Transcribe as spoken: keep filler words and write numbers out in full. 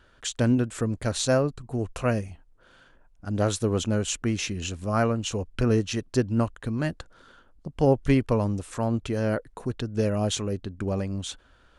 extended from Cassel to Courtrai, and as there was no species of violence or pillage it did not commit, the poor people on the frontier quitted their isolated dwellings